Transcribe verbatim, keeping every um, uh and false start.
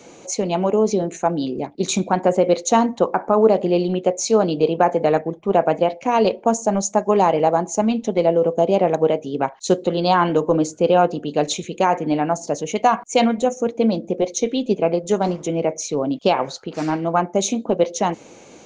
amorosi o in famiglia. Il cinquantasei per cento ha paura che le limitazioni derivate dalla cultura patriarcale possano ostacolare l'avanzamento della loro carriera lavorativa, sottolineando come stereotipi calcificati nella nostra società siano già fortemente percepiti tra le giovani generazioni, che auspicano al novantacinque per cento